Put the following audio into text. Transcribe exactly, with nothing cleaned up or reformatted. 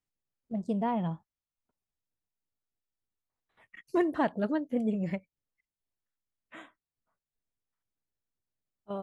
มันกินได้เหรอมันผัดแล้วมันเป็นยังไง